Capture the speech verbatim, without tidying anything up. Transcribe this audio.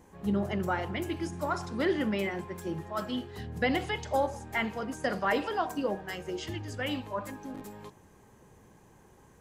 you know, environment, because cost will remain as the king. For the benefit of and for the survival of the organization, it is very important to